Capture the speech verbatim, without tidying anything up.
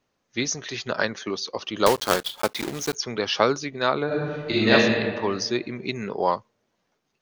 Wesentlichen Einfluss auf die Lautheit hat die Umsetzung der Schallsignale in Nervenimpulse im Innenohr.